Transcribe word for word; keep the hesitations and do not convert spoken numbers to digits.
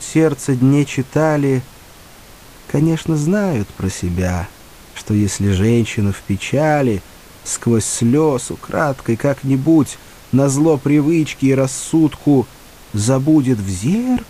сердца дне читали, конечно, знают про себя, что если женщина в печали, сквозь слез украдкой как-нибудь, назло привычке и рассудку, забудет в зеркало